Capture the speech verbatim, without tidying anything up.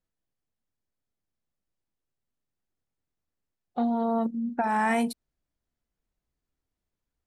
哦，明白。